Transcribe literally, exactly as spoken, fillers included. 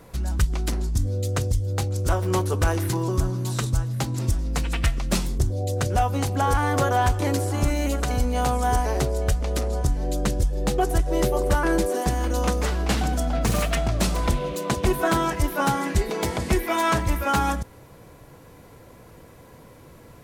Love not to buy fools. Love is blind, but I can see it in your eyes. Don't take me for granted, oh. If I, if I, if I, if I